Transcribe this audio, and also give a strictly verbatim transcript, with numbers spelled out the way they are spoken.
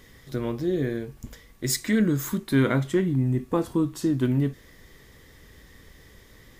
Je me demandais, euh, est-ce que le foot actuel, il n'est pas trop, tu sais, dominé